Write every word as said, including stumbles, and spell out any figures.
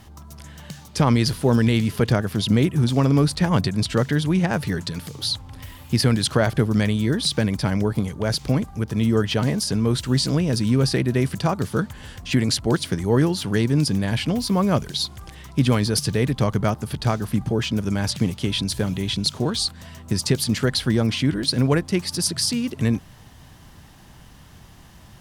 Tommy is a former Navy photographer's mate who's one of the most talented instructors we have here at Dinfos. He's honed his craft over many years, spending time working at West Point with the New York Giants and most recently as a U S A Today photographer, shooting sports for the Orioles, Ravens, and Nationals, among others. He joins us today to talk about the photography portion of the Mass Communications Foundation's course, his tips and tricks for young shooters, and what it takes to succeed in an...